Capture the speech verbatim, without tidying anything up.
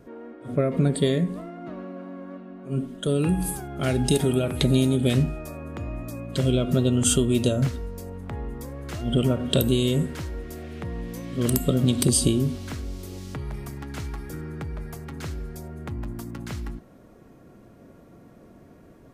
তারপর আপনাকে কন্ট্রোল আর দিয়ে রোলারটা নিয়ে নেবেন, তাহলে আপনার জন্য সুবিধা। রোলারটা দিয়ে রোল করে নিতেছি।